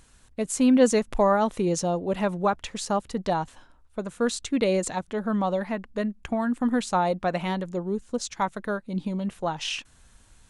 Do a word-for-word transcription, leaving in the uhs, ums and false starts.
It seemed as if poor Althesa would have wept herself to death, for the first two days after her mother had been torn from her side by the hand of the ruthless trafficker in human flesh.